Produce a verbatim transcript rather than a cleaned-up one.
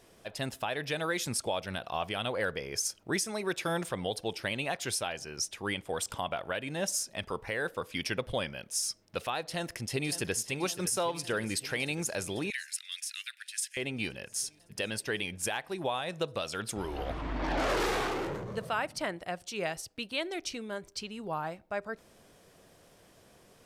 tenth Fighter Generation Squadron at Aviano Air Base recently returned from multiple training exercises to reinforce combat readiness and prepare for future deployments. The five tenth continues to distinguish themselves during these trainings as leaders amongst other participating units, demonstrating exactly why the Buzzards rule. The five tenth F G S began their two-month T D Y by participating